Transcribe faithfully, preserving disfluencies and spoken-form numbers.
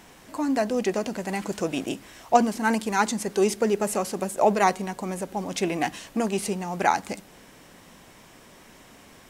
Onda dođe do toga da neko to vidi. Odnosno, na neki način se to ispolji pa se osoba obrati na kome za pomoć ili ne. Mnogi se i ne obrate.